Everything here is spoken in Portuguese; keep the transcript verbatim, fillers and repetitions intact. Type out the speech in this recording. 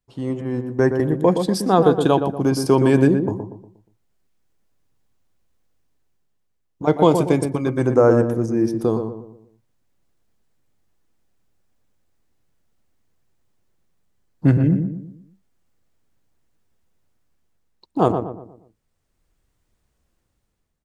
pouquinho de de back-end, eu posso te ensinar pra tirar um pouco desse teu medo aí, pô. Mas quando você tem disponibilidade pra fazer isso, então? Uhum. Ah,